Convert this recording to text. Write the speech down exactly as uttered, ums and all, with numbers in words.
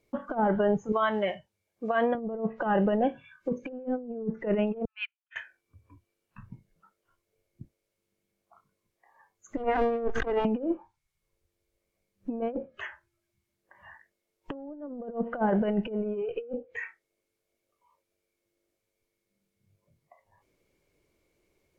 Carbon one है, one number of carbon है, उसके लिए हम यूज करेंगे इसके लिए हम यूज करेंगे meth. To number of carbon के लिए एथ,